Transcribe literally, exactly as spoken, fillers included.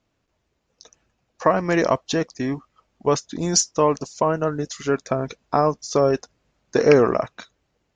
Primary objective was to install the final nitrogen tank outside the airlock.